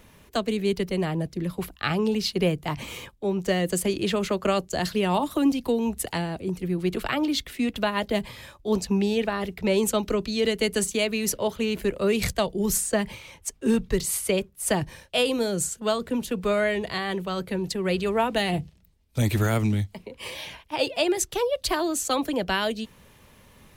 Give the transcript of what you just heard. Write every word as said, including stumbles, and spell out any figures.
Aber ich werde dann auch natürlich auf Englisch reden. Und äh, das ist auch schon gerade eine kleine Ankündigung. Das äh, Interview wird auf Englisch geführt werden. Und wir werden gemeinsam probieren, das jeweils auch ein bisschen für euch da aussen zu übersetzen. Amos, welcome to Bern and welcome to Radio Rabe. Thank you for having me. Hey, Amos, can you tell us something about you?